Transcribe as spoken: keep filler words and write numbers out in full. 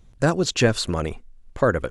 That was Jeff's money, part of it.